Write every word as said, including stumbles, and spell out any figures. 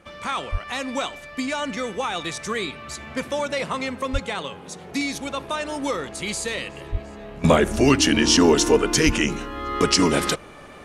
Power and wealth beyond your wildest dreams. Before they hung him from the gallows, these were the final words he said. My fortune is yours for the taking, but you'll have to